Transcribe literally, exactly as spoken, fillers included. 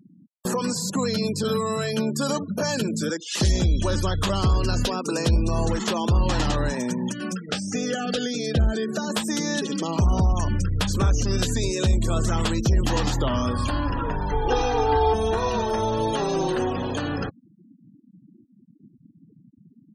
From the screen to the ring, to the pen, to the king. Where's my crown? That's my bling. Always drama when I ring. See, I believe that if I see it in my heart, smash through the ceiling, cause I'm reaching for the stars. Whoa.